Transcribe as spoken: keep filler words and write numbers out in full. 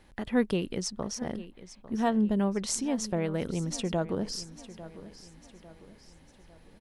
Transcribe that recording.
At her gate, Isabel said. You haven't been over to see us very lately, Mister Douglas.